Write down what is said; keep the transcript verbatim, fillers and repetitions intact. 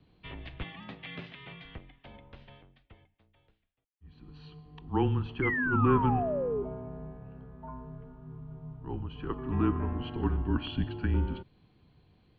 Romans chapter eleven. Romans chapter eleven, I'm going to start in verse sixteen. Just